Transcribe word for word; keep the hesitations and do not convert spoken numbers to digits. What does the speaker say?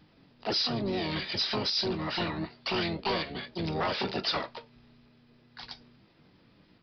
The same year, his first cinema film, playing Ben in Life at the Top.